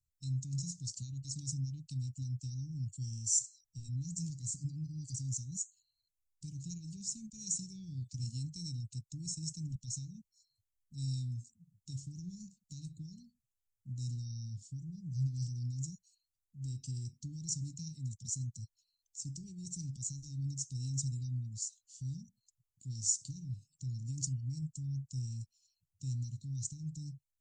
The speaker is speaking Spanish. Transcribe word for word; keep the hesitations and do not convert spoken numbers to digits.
Entonces, pues claro que es un escenario que me he planteado, pues, en más de una ocasión, en una ocasión, ¿sabes? Pero claro, yo siempre he sido creyente de lo que tú hiciste en el pasado, eh, de forma tal cual, de la forma, bueno, la redundancia, de que tú eres ahorita en el presente. Si tú viviste en el pasado alguna experiencia, digamos, fea, pues claro, te dolió en su momento, te, te marcó bastante,